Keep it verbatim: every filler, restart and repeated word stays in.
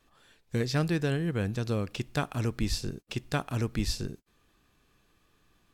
而相对的日本人叫做 Kita 阿鲁比斯 Kita 阿鲁比斯。